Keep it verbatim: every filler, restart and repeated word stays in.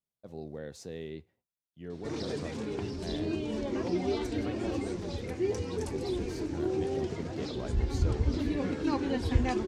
level where, say, you're working on something and so